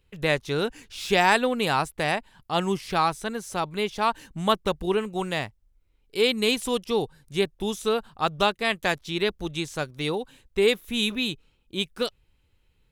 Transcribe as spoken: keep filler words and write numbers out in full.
खेढै च शैल होने आस्तै अनुशासन सभनें शा म्हत्तवपूर्ण गुण ऐ। एह् नेईं सोचो जे तुस अद्धा घैंटा चिरें पुज्जी सकदे ओ ते फ्ही बी इक